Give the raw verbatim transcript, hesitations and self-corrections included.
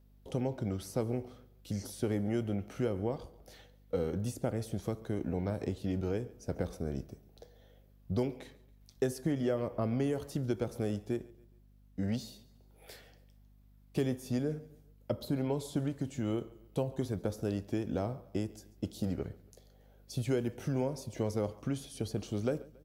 comportements que nous savons qu'il serait mieux de ne plus avoir euh, disparaissent une fois que l'on a équilibré sa personnalité. Donc, est-ce qu'il y a un, un meilleur type de personnalité? Oui. Quel est-il? Absolument celui que tu veux, tant que cette personnalité-là est équilibrée. Si tu veux aller plus loin, si tu veux en savoir plus sur cette chose-là,